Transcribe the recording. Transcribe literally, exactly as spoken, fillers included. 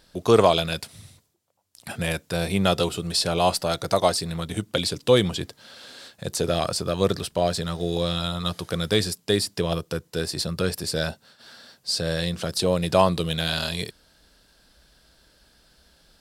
kõrvale need, need hinnatõusud, mis seal aasta aega tagasi niimoodi hüppeliselt toimusid, et seda, seda võrdlusbaasi nagu natukene teisest, teisiti vaadata, et siis on tõesti see, see inflatsiooni taandumine